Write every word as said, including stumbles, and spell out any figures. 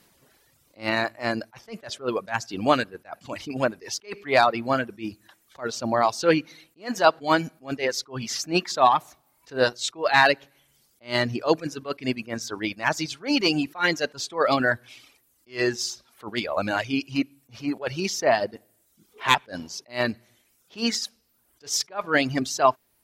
And, and I think that's really what Bastien wanted at that point. He wanted to escape reality. He wanted to be part of somewhere else. So he, he ends up one, one day at school. He sneaks off to the school attic, and he opens the book, and he begins to read. And as he's reading, he finds that the store owner is for real. I mean, he he he what he said happens. And he's discovering himself